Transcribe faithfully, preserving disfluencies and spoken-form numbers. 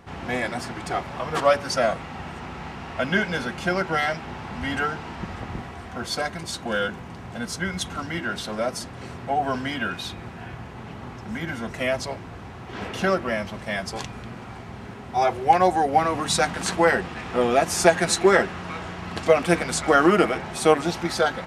Man, that's going to be tough. I'm going to write this out. A Newton is a kilogram meter per second squared, and it's newtons per meter, so that's over meters. The meters will cancel, the kilograms will cancel. I'll have one over one over second squared. Oh, that's second squared. But I'm taking the square root of it, so it'll just be second.